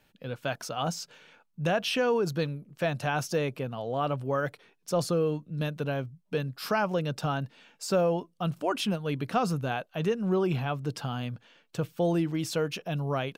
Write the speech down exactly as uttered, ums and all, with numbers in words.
it affects us. That show has been fantastic and a lot of work. It's also meant that I've been traveling a ton. So unfortunately, because of that, I didn't really have the time to fully research and write